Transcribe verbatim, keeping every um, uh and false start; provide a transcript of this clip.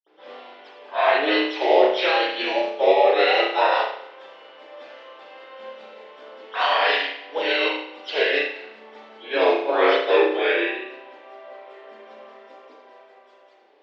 I will torture you forever. I will take your breath away.